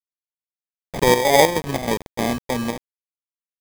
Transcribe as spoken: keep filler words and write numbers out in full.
To all of my